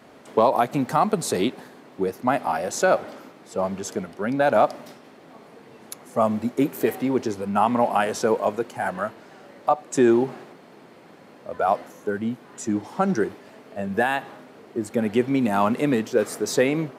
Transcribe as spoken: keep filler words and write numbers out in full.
Well, I can compensate with my I S O. So I'm just going to bring that up from the eight fifty, which is the nominal I S O of the camera, up to about thirty-two hundred. And that is going to give me now an image that's the same